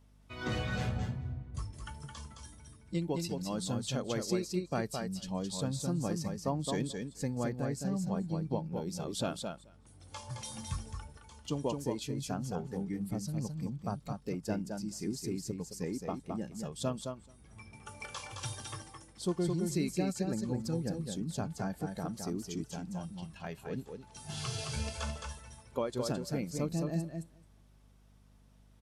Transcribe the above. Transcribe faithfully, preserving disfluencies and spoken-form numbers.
英國前外相卓慧思擊敗前財相辛偉誠當選，成為第三位英國女首相。中國四川省瀘定縣發生六點八級地震，至少四十六死，百幾人受傷。數據顯示，加息令澳洲人選擇大幅減少住宅按揭貸款。各位早晨，歡迎收聽